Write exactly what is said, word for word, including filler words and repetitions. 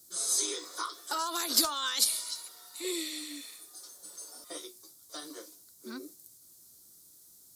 Oh my god! Hey, Thunder. Hmm?